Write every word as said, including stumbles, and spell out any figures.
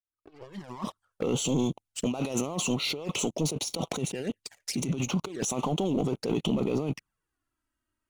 J'ai envie d'avoir euh, son, son magasin, son shop, son concept store préféré, ce qui n'était pas du tout le cas il y a cinquante ans où en fait tu avais ton magasin et puis